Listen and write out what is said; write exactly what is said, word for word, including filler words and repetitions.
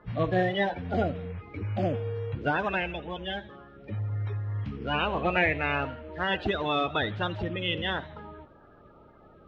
Ok nhá. Giá con này em đọc luôn nhá. Giá của con này là hai triệu bảy trăm chín mươi nghìn nhá.